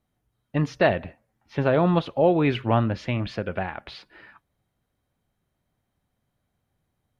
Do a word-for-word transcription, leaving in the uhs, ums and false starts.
Instead, since I almost always run the same set of apps,